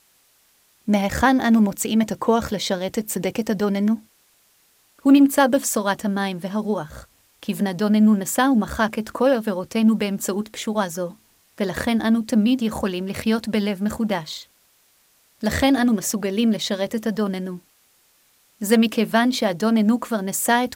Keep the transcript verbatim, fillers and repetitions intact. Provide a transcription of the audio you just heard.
מהיכן אנו מוצאים את הכוח לשרת את צדקת אדוננו? הוא נמצא בבשורת המים והרוח, כיוון אדוננו נשא ומחק את כל עבירותינו באמצעות פשורה זו, ולכן אנו תמיד יכולים לחיות בלב מחודש. לכן אנו מסוגלים לשרת את אדוננו. זה מכיוון שאדוננו כבר נשא את